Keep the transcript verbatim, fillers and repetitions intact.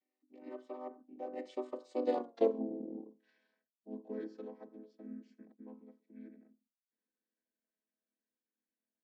الدنيا بصراحة ما بقتش في اقتصادي أكتر و... وكويسة لو حد مثلا مش معاه مبلغ كبير يعني.